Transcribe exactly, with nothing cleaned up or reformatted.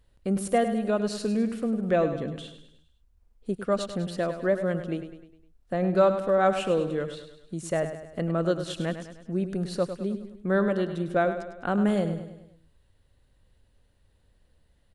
Instead, he got a salute from the Belgians. He crossed himself reverently. "Thank God for our soldiers," he said, and Mother de Smet, weeping softly, murmured a devout Amen.